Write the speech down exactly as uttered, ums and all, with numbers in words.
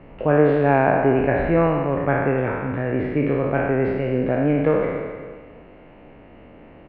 cuál es la dedicación por parte de la Junta de Distrito, por parte de este ayuntamiento